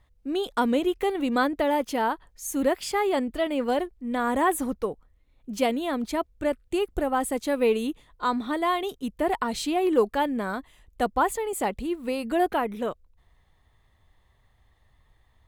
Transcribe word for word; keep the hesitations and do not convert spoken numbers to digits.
मी American विमानतळाच्या सुरक्षा यंत्रणेवर नाराज होतो, ज्यांनी आमच्या प्रत्येक प्रवासाच्या वेळी आम्हाला आणि इतर आशियाई लोकांना तपासणीसाठी वेगळं काढलं.